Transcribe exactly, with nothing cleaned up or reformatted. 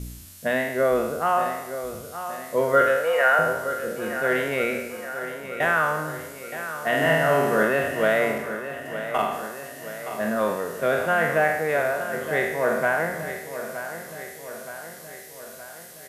And it goes up, over to Mia, this is thirty-eight, down, and then over this way, up, and over. So it's not exactly a, a straightforward pattern.